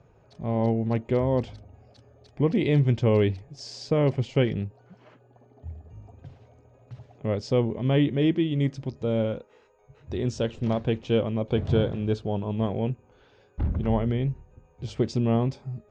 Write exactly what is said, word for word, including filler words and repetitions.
Oh my god. Bloody inventory. It's so frustrating. Alright, so may maybe you need to put the the insects from that picture on that picture and this one on that one. You know what I mean? Just switch them around.